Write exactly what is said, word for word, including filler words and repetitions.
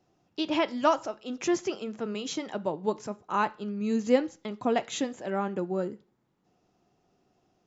It had lots of interesting information about works of art in museums and collections around the world.